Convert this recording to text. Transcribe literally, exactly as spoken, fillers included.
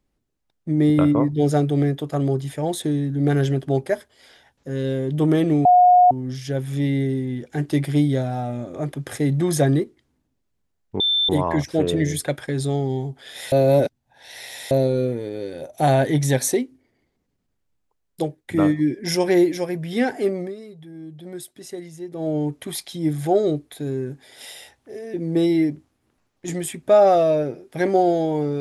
mais D'accord. dans un domaine totalement différent, c'est le management bancaire. Euh, domaine où j'avais intégré il y a à peu près douze années et que Waouh, je continue c'est... jusqu'à présent euh, à exercer. Donc, D'accord. euh, j'aurais, j'aurais bien aimé de, de me spécialiser dans tout ce qui est vente, euh, euh, mais je me suis pas vraiment